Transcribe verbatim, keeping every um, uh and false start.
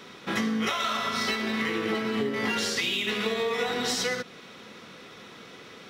Lost, seen him go around the circle.